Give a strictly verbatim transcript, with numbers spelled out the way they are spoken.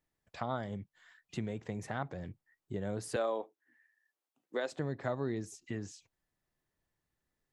time to make things happen, you know? So rest and recovery is, is